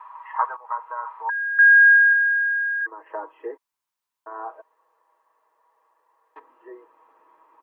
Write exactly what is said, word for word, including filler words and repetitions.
شهر مقدس با مشهد شکل